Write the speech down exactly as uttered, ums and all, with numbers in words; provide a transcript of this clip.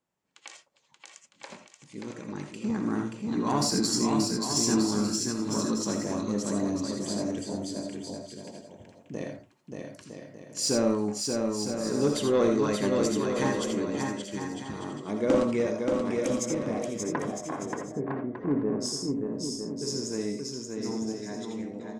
If you look at my camera, you also see similar, similar, what looks like a receptacle there, there, there, there. So, so, so it looks really like I just attached to it. I go and get, go and get, let's get back here. See this, see this, this is a, this is a normal patch cable.